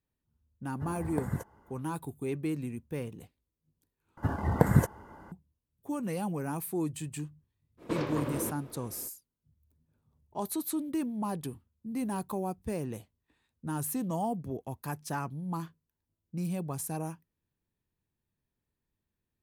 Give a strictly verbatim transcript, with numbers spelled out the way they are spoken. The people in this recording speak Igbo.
na Mario kwụ n'akụkụ ebe eliri Pele kwuo na ya nwere afọ ojuju ịbụ onye Santos. Ọtụtụ ndị mmadụ ndị na-akọwa Pele na-asị na ọ bụ ọkacha mma n'ihe gbasara